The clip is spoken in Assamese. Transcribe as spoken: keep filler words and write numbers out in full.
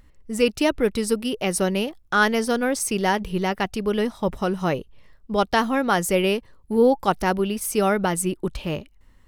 যেতিয়া প্ৰতিযোগী এজনে আন এজনৰ চিলা ঢিলা কাটিবলৈ সফল হয়, বতাহৰ মাজেৰে ৱো কটা বুলি চিঞৰ বাজি উঠে।